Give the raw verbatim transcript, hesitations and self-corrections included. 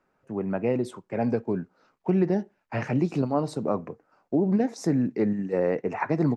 والمجالس والكلام ده كله. كل ده هيخليك لمناصب اكبر، وبنفس ال ال الحاجات